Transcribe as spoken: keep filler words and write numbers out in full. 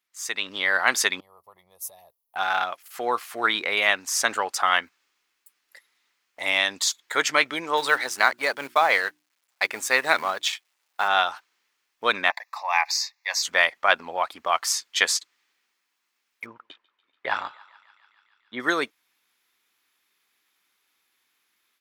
sitting here, I'm sitting here recording this at uh, four forty a.m. Central Time. And Coach Mike Budenholzer has not yet been fired. I can say that much. Uh, what an epic collapse yesterday by the Milwaukee Bucks. Just, yeah, you really